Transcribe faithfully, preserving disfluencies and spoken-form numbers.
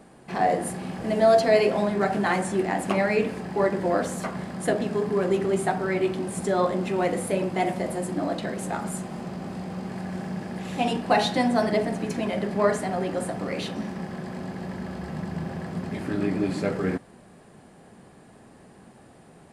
Because in the military, they only recognize you as married or divorced, so people who are legally separated can still enjoy the same benefits as a military spouse. Any questions on the difference between a divorce and a legal separation? If you're legally separated,